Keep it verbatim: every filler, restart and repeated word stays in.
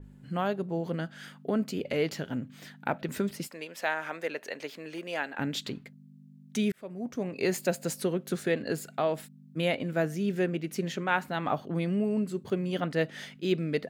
Neugeborene und die Älteren. Ab dem fünfzigsten Lebensjahr haben wir letztendlich einen linearen Anstieg. Die Vermutung ist, dass das zurückzuführen ist auf mehr invasive medizinische Maßnahmen, auch immunsupprimierende, eben mit